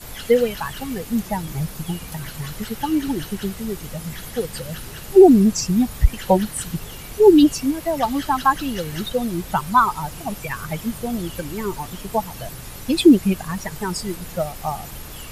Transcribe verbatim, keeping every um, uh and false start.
所以我也把这样的印象来提供给大家，就是当如果你最近真的觉得很挫折，莫名其妙被攻击，莫名其妙在网络上发现有人说你仿冒啊、造假，还是说你怎么样哦、啊，一些不好的，也许你可以把它想象是一个呃